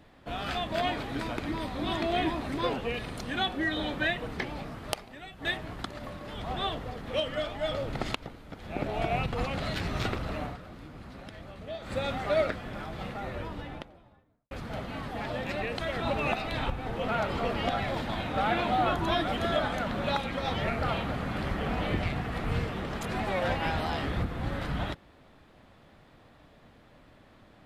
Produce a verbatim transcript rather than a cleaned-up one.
Come on, boys. Come on, come on, boys. Come on. Get up here a little bit. Get up, Nick. Come on. Go, go, go. Out the way, out the way. Seven, thirty. Yes, sir. Come on.